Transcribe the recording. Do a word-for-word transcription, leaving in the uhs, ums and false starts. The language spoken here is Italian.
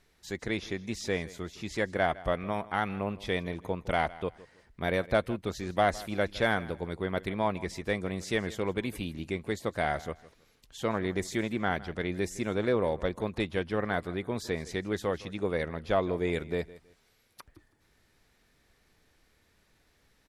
Se cresce il dissenso ci si aggrappa no, a non c'è nel contratto, ma in realtà tutto si va sfilacciando come quei matrimoni che si tengono insieme solo per i figli, che in questo caso sono le elezioni di maggio per il destino dell'Europa, il conteggio aggiornato dei consensi ai due soci di governo giallo-verde.